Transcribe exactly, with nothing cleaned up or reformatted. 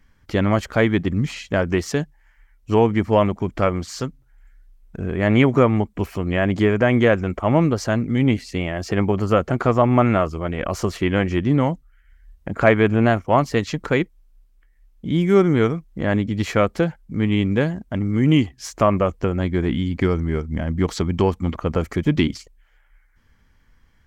Yani maç kaybedilmiş neredeyse. Zor bir puanı kurtarmışsın. Ee, yani niye bu kadar mutlusun? Yani geriden geldin tamam da sen Münih'sin yani. Senin burada zaten kazanman lazım. Hani asıl şeyin önceliğin o. Yani kaybedilen her puan senin için kayıp. İyi görmüyorum. Yani gidişatı Münih'in de hani Münih standartlarına göre iyi görmüyorum. Yani yoksa bir Dortmund kadar kötü değil.